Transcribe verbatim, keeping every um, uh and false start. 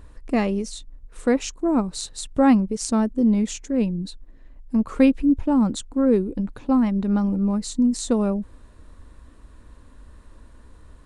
gazed, fresh grass sprang beside the new streams, and creeping plants grew and climbed among the moistening soil.